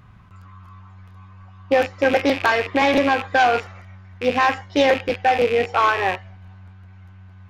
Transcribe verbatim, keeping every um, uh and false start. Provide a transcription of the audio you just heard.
He was tormented by memories of those he has killed defending his honor.